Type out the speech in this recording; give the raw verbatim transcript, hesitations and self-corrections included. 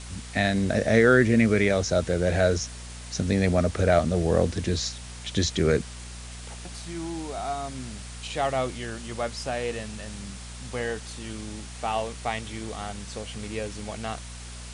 And I, I urge anybody else out there that has something they want to put out in the world to just to just do it. To um, shout out your, your website and, and where to follow, find you on social medias and whatnot.